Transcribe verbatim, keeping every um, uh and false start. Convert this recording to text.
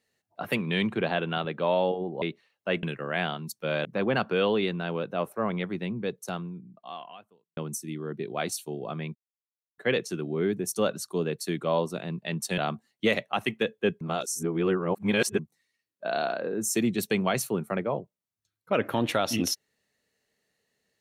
I think Noon could have had another goal. They they turned it around, but they went up early and they were they were throwing everything. But um, I thought Melbourne City were a bit wasteful. I mean, credit to the Woo, they still had to score their two goals and and turn. Um, yeah, I think that that the Wheeler, you know, uh, City just being wasteful in front of goal. Quite a contrast. Yeah. In